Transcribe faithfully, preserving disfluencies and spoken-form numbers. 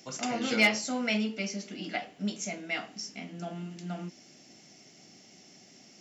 oh no, there are so many places to eat like mix and melts and nom nom